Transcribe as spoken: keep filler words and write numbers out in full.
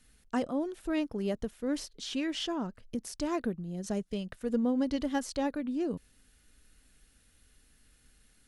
I own frankly at the first sheer shock it staggered me, as I think for the moment it has staggered you.